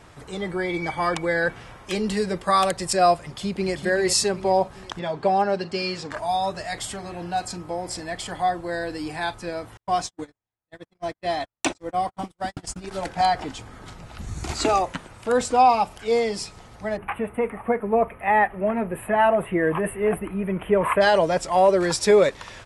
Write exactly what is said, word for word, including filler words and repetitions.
Integrating the hardware into the product itself and keeping it very simple. You know, gone are the days of all the extra little nuts and bolts and extra hardware that you have to fuss with, everything like that. So it all comes right in this neat little package. So first off is we're going to just take a quick look at one of the saddles here. This is the even keel saddle. That's all there is to it.